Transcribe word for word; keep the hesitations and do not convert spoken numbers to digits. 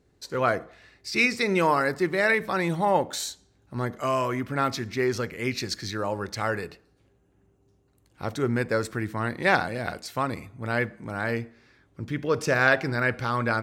They're like, si, senor, it's a very funny hoax. I'm like, oh, you pronounce your J's like H's because you're all retarded. I have to admit that was pretty funny. Yeah, yeah, it's funny. When I when I when people attack and then I pound on